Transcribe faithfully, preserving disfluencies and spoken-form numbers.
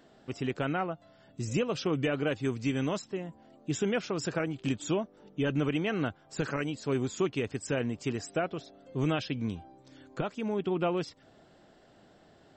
телеканала, сделавшего биографию в девяностые и сумевшего сохранить лицо и одновременно сохранить свой высокий официальный телестатус в наши дни. Как ему это удалось,